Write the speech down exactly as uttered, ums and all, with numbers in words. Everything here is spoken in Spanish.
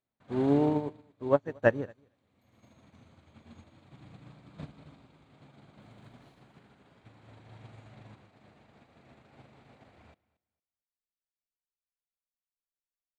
¿Tú, tú aceptarías?